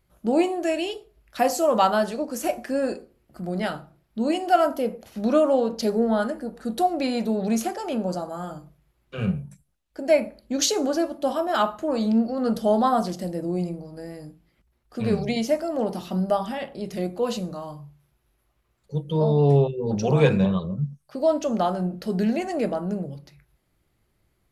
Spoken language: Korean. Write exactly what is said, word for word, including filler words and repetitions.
노인들이 갈수록 많아지고 그 세, 그, 그 뭐냐. 노인들한테 무료로 제공하는 그 교통비도 우리 세금인 거잖아. 응. 근데 육십오 세부터 하면 앞으로 인구는 더 많아질 텐데, 노인 인구는. 그게 응. 우리 세금으로 다 감당할이 될 것인가? 어, 그것도 그건 좀, 모르겠네, 나는. 그건 좀 나는 더 늘리는 게 맞는 것 같아.